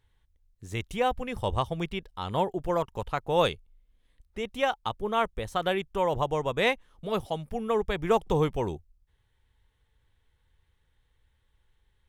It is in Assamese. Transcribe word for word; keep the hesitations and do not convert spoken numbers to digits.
যেতিয়া আপুনি সভা-সমিতিত আনৰ ওপৰত কথা কয় তেতিয়া আপোনাৰ পেচাদাৰিত্বৰ অভাৱৰ বাবে মই সম্পূৰ্ণৰূপে বিৰক্ত হৈ পৰোঁ।